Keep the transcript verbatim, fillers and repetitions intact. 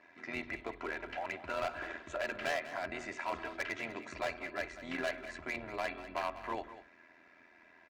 people put at the monitor lah. So at the back, uh, this is how the packaging looks like. It writes E-Light Screen Light Bar Pro.